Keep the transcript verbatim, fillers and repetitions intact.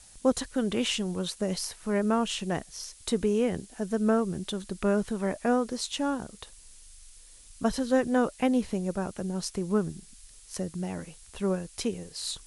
What a condition was this for a marchioness to be in at the moment of the birth of her eldest child! "But I don't know anything about the nasty woman," said Mary through her tears.